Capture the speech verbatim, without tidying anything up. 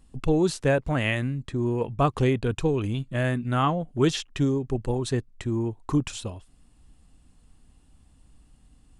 proposed that plan to Barclay de Tolly and now wished to propose it to Kutuzov.